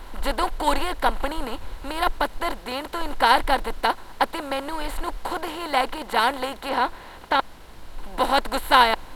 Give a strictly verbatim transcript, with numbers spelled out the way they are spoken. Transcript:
ਜਦੋਂ courier company ਨੇ ਮੇਰਾ ਪੱਤਰ ਦੇਣ ਤੋਂ ਇਨਕਾਰ ਕਰ ਦਿੱਤਾ ਅਤੇ ਮੈਨੂੰ ਇਸ ਨੂੰ ਖੁਦ ਹੀ ਲੈ ਕੇ ਜਾਣ ਲਈ ਕਿਹਾ ਤਾਂ ਬਹੁਤ ਗੁੱਸਾ ਆਇਆ।